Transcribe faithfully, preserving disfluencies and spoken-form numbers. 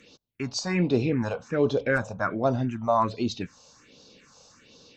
It seemed to him that it fell to earth about one hundred miles east of